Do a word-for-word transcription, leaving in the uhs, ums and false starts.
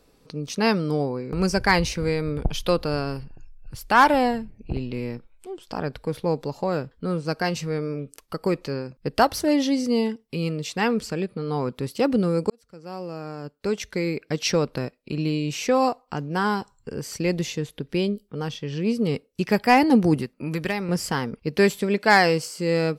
Начинаем новый. Мы заканчиваем что-то старое или... Ну, старое такое слово плохое. Ну, заканчиваем какой-то этап своей жизни и начинаем абсолютно новый. То есть я бы Новый год сказала точкой отчета или еще одна следующая ступень в нашей жизни. И какая она будет, выбираем мы сами. И то есть, увлекаясь